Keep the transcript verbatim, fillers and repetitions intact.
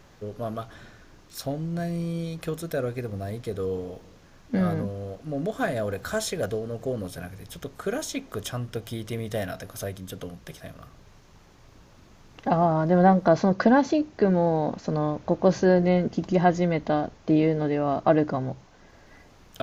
まあまあそんなに共通点あるわけでもないけど、あうんのもうもはや俺歌詞がどうのこうのじゃなくて、ちょっとクラシックちゃんと聞いてみたいなってか最近ちょっと思ってきたよああ、でもなんかそのクラシックもそのここ数年聴き始めたっていうのではあるかも。